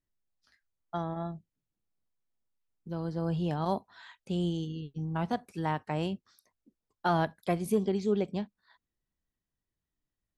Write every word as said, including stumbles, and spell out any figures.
Ờ, rồi rồi hiểu. Thì nói thật là cái ờ, cái riêng cái đi du lịch nhá.